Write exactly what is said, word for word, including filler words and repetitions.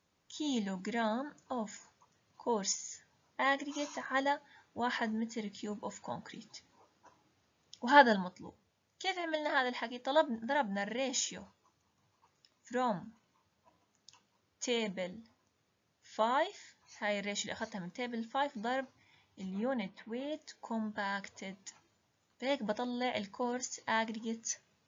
kilogram of coarse aggregate على واحد متر كيوب of concrete. وهذا المطلوب. كيف عملنا هذا الحكي؟ طلبنا ضربنا الريشيو from table five، هاي الريشيو اللي أخذتها من table five ضرب اليونت ويت compacted، بهيك بطلع الكورس aggregate